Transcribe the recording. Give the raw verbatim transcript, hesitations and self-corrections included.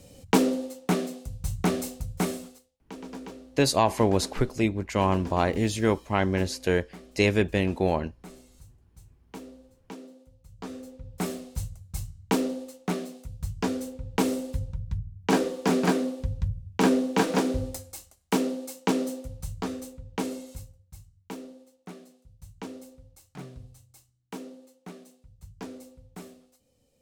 This offer was quickly withdrawn by Israel Prime Minister David Ben-Gurion.